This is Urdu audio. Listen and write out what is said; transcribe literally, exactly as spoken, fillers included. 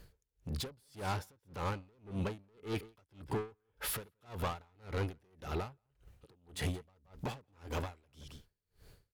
جب سیاستدان نے ممبئی میں ایک قتل کو فرقہ وارانہ رنگ دے ڈالا تو مجھے یہ بات بہت ناگوار لگی۔